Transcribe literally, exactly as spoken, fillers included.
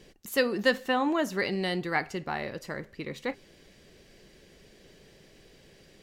So the film was written and directed by Auteur Peter Strick.